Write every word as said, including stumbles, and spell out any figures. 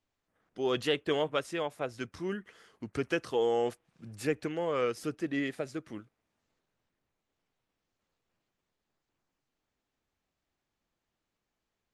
pour directement passer en phase de poule ou peut-être en directement euh, sauter les phases de poule.